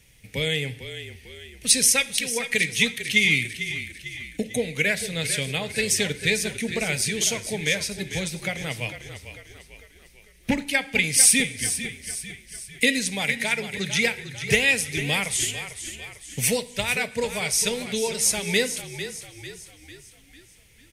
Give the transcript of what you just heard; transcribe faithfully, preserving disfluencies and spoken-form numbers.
Você sabe que eu acredito que o Congresso Nacional tem certeza que o Brasil só começa depois do Carnaval. Porque, a princípio, eles marcaram para o dia dez de março votar a aprovação do orçamento